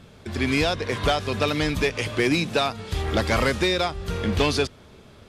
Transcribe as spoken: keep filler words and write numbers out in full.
Trinidad está totalmente expedita la carretera, entonces